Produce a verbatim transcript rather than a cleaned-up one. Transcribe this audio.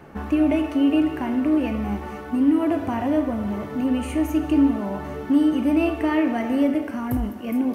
വ്യക്തിയുടെ കീഴിൽ കണ്ടു എന്ന് നിന്നോട് പറഞ്ഞുകൊണ്ട് നീ വിശ്വസിക്കുന്നുവോ? നീ ഇതിനേക്കാൾ വലിയത് കാണും എന്ന്